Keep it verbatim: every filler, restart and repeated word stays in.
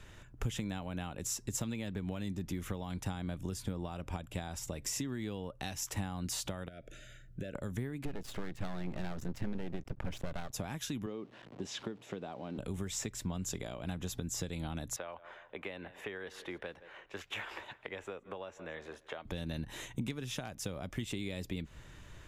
pushing that one out. It's it's something I've been wanting to do for a long time. I've listened to a lot of podcasts like Serial, S-Town, Startup, that are very good at storytelling, and I was intimidated to push that out. So I actually wrote the script for that one over six months ago, and I've just been sitting on it. So again, fear is stupid. Just jump. I guess the, the lesson there is just jump in and, and give it a shot. So I appreciate you guys being